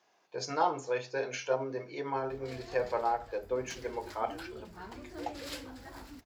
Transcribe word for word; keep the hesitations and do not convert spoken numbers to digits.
Dessen Namensrechte entstammen dem ehemaligen Militärverlag der Deutschen Demokratischen Republik.